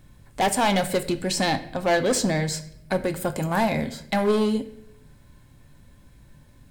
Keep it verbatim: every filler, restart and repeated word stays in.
That's how I know fifty percent of our listeners are big fucking liars. And we